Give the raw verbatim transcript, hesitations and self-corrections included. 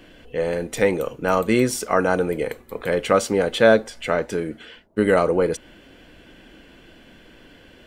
and Tango. Now these are not in the game, okay? Trust me, I checked, tried to figure out a way to